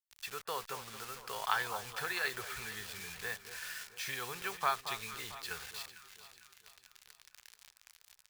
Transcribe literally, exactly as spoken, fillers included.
지도 또 어떤 분들은 또 아유 엉터리야 이런 분들 계시는데 주역은 좀 과학적인 게 있죠. 사실.